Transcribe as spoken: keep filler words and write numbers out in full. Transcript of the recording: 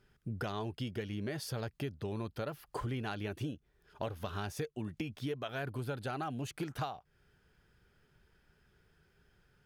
گاؤں کی گلی میں سڑک کے دونوں طرف کھلی نالیاں تھیں اور وہاں سے الٹی کیے بغیر گزر جانا مشکل تھا۔